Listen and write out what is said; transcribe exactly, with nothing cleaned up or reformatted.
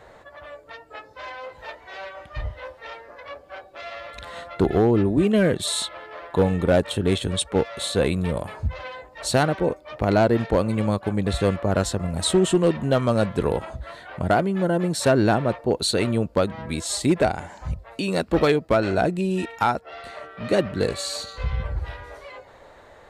To all winners, congratulations po sa inyo. Sana po pala rin po ang inyong mga kombinasyon para sa mga susunod na mga draw. Maraming maraming salamat po sa inyong pagbisita. Ingat po kayo palagi at God bless.